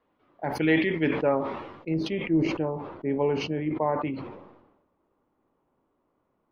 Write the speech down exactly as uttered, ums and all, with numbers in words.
Affiliated with the Institutional Revolutionary Party.